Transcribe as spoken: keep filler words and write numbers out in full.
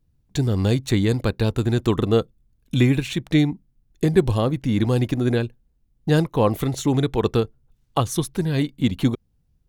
Project നന്നായി ചെയ്യാൻ പറ്റാത്തതിനെ തുടർന്ന് ലീഡർഷിപ് ടീം എന്റെ ഭാവി തീരുമാനിക്കുന്നതിനാൽ ഞാൻ കോൺഫറൻസ് റൂമിന് പുറത്ത് അസ്വസ്ഥനായി ഇരിക്കുക.